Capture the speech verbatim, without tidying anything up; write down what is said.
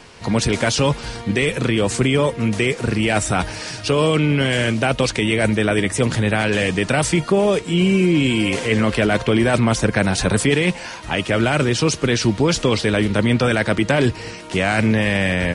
como es el caso de Riofrío de Riaza. Son eh, datos que llegan de la Dirección General de Tráfico y en lo que a la actualidad más cercana se refiere, hay que hablar de esos presupuestos del Ayuntamiento de la capital que han... Eh,